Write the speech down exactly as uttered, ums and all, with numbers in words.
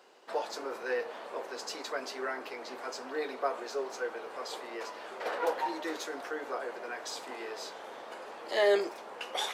Bottom of the of this T twenty rankings, you've had some really bad results over the past few years. What can you do to improve that over the next few years? Um,